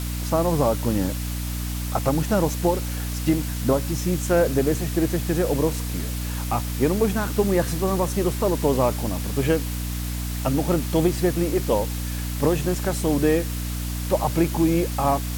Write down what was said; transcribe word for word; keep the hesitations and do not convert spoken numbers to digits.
psáno v zákoně a tam už ten rozpor s tím dva tisíce devět set čtyřicet čtyři je obrovský. A jenom možná k tomu, jak se to tam vlastně dostalo do toho zákona, protože a mimochodem to vysvětlí i to, proč dneska soudy to aplikují a